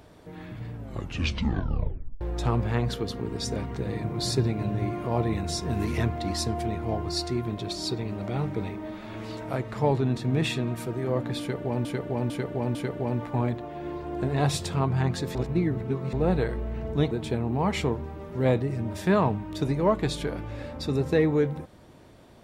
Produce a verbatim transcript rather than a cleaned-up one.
I just don't know. Tom Hanks was with us that day and was sitting in the audience in the empty Symphony Hall with Stephen just sitting in the balcony. I called an intermission for the orchestra at one, at one, at one, at one point and asked Tom Hanks if he would read the letter link that General Marshall read in the film to the orchestra so that they would